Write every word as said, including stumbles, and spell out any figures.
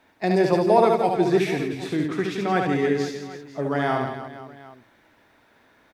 And there's a lot of opposition to Christian ideas around